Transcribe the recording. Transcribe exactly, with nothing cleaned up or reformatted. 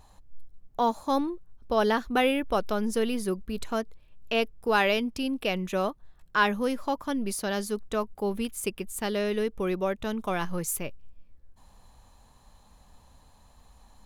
অসম পলাশবাৰীৰ পতঞ্জলি যোগপীঠত এক কোৱাৰেণ্টিন কেন্দ্ৰ আঢ়ৈশ খন বিচনাযুক্ত ক'ভিড চিকিৎসালয়লৈ পৰিৱৰ্তন কৰা হৈছে।